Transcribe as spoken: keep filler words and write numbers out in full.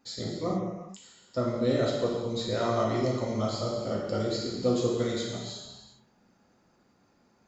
simple, també es pot considerar la vida com un estat característic dels organismes.